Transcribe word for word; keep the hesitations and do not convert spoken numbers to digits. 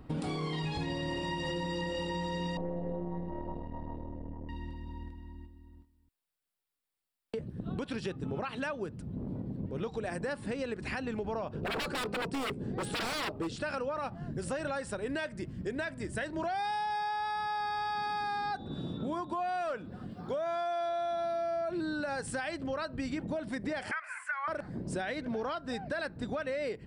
بتروجيت المباراه حلوت. بقول لكم الاهداف هي اللي بتحل المباراه. بكر عبد اللطيف السرعات بيشتغل ورا الظهير الايسر النجدي النجدي سعيد مراد وجول جول. سعيد مراد بيجيب جول في الدقيقه خمسة. سعيد مراد الثلاث اجوال ايه